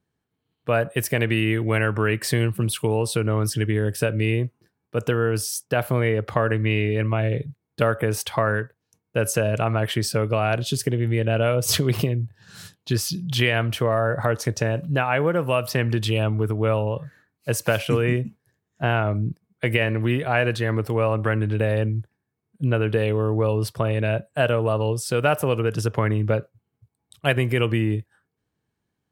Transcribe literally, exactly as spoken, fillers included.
but it's going to be winter break soon from school. So no one's going to be here except me. But there was definitely a part of me in my darkest heart that said, I'm actually so glad it's just going to be me and Edo so we can just jam to our heart's content. Now, I would have loved him to jam with Will, especially. um, again, we I had a jam with Will and Brendan today, and another day where Will was playing at Edo levels. So that's a little bit disappointing, but I think it'll be